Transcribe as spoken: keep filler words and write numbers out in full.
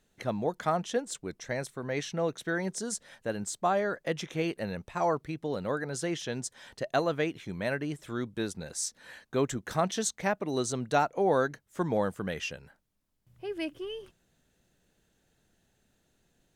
Become more conscious with transformational experiences that inspire, educate, and empower people and organizations to elevate humanity through business. Go to conscious capitalism dot org for more information. Hey, Vicki.